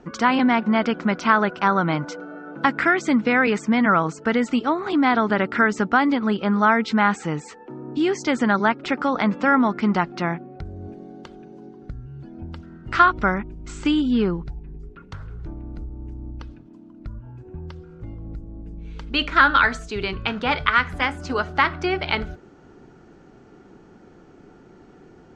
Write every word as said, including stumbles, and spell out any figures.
diamagnetic metallic element. Occurs in various minerals but is the only metal that occurs abundantly in large masses. Used as an electrical and thermal conductor. Copper, Cu. Become our student and get access to effective and